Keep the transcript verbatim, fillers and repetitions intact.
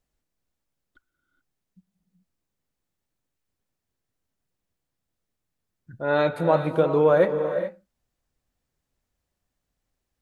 Ah, formato de canoa, é?